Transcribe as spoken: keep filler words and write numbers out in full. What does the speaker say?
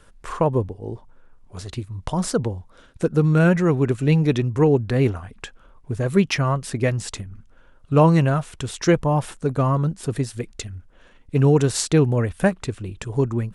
probable, was it even possible, that the murderer would have lingered in broad daylight, with every chance against him, long enough to strip off the garments of his victim, in order still more effectively to hoodwink